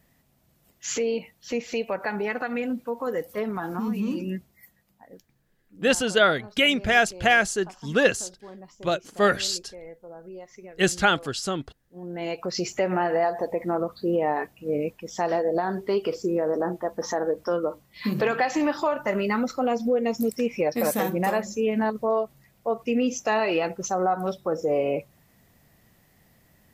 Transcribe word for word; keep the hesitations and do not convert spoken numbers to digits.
Sí, sí, sí, por cambiar también un poco de tema, ¿no? Mm-hmm. Y, this is our Game Pass passage list, but first, it's time for some. Un ecosistema de alta tecnología que, que sale adelante y que sigue adelante a pesar de todo. Mm-hmm. Pero casi mejor terminamos con las buenas noticias para Exacto. terminar así en algo optimista. Y antes hablamos pues de